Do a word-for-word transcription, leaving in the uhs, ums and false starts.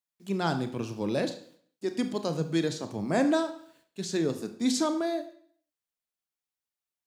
ξεκινάνε οι προσβολές και τίποτα δεν πήρες από μένα και σε υιοθετήσαμε